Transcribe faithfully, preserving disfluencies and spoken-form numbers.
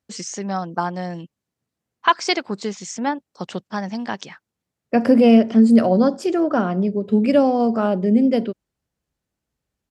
수 있으면 나는 확실히 고칠 수 있으면 더 좋다는 생각이야. 그러니까 그게 단순히 언어 치료가 아니고 독일어가 느는데도